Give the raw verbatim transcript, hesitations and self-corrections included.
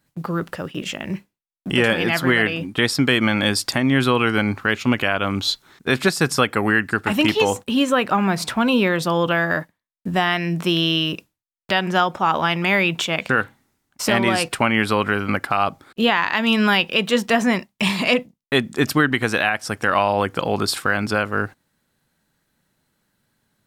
group cohesion. Yeah, it's everybody. Weird. Jason Bateman is ten years older than Rachel McAdams. It's just, it's like a weird group of people. I think people. He's, he's like almost twenty years older than the Denzel plotline married chick. Sure. So and he's like, twenty years older than the cop. Yeah, I mean, like, it just doesn't... It, it It's weird because it acts like they're all, like, the oldest friends ever.